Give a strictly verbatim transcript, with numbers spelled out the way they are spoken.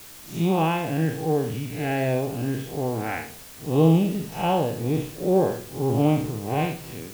Y underscore G P I O underscore right. We'll need to tell it which port we're going to write to.